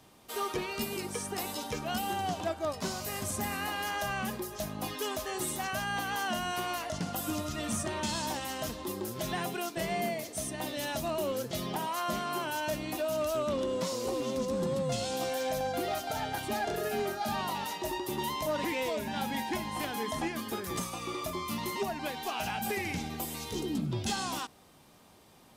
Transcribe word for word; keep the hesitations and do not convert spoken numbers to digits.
Tuviste control. Loco. ¿Dónde estás? ¿Dónde estás? ¿Dónde estás? La promesa de amor. Ay, no. ¡Palmas arriba! Porque con la vigencia de siempre vuelve para ti.